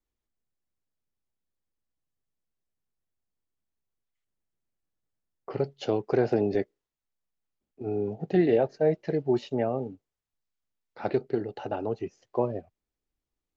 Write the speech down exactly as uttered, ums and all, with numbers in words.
그렇죠. 그래서 이제 음, 호텔 예약 사이트를 보시면 가격별로 다 나눠져 있을 거예요.